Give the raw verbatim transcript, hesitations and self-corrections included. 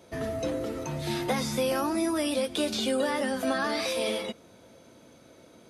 That's the only way to get you out of my head.